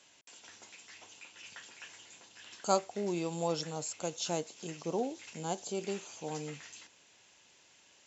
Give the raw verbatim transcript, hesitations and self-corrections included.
какую можно скачать игру на телефон